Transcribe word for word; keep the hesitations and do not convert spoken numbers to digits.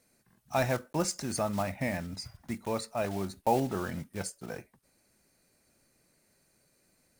I have blisters on my hands because I was bouldering yesterday.